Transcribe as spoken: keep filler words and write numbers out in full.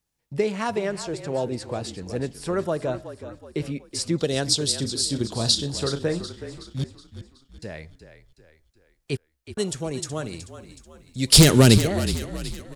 They have answers to all these questions, and it's sort of like a, if you, stupid answers, stupid, stupid questions sort of thing. If in twenty twenty, you can't run again.